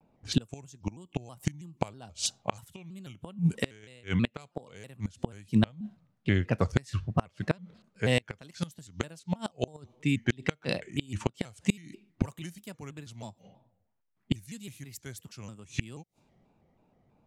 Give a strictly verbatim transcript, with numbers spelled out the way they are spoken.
Λεωφόρο Συγκρού, το Athenian Palace. Αυτό είναι λοιπόν ε, ε, μετά από έρευνες που έγιναν και καταθέσεις που πάρθηκαν, ε, καταλήξαν στο συμπέρασμα ότι τελικά ε, η φωτιά αυτή προκλήθηκε από εμπυρισμό. Οι δύο διαχειριστές του ξενοδοχείου